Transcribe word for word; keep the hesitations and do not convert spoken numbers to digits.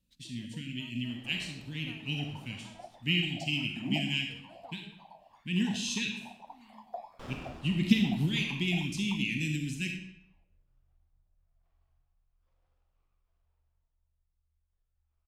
You were trying to be, and you were actually great at other professions, being on T V, being an actor. Man, you're a chef. But you became great at being on T V, and then there was that.